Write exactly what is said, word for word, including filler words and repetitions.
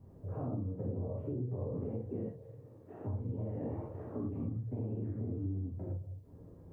Come to your people, Mister. For here we can save the deep.